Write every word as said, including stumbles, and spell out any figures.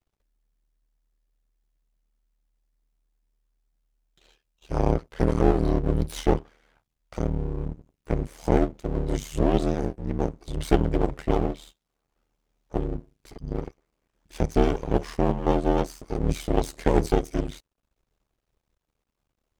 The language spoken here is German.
Ja, keine Ahnung, also man wird sich auch ähm, bei einem Freund, wenn man sich so sehr in jemand, also du bist ja mit jemandem close und äh, ich hatte auch schon mal sowas, äh, nicht so was Kerls erzählt.